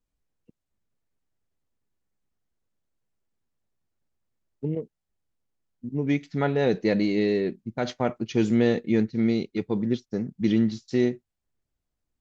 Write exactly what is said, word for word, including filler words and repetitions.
Bunu, bunu büyük ihtimalle evet yani e, birkaç farklı çözme yöntemi yapabilirsin. Birincisi